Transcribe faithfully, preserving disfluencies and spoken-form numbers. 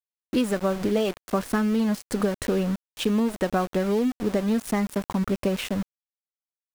Isabel delayed for some minutes to go to him. She moved about the room with a new sense of complication.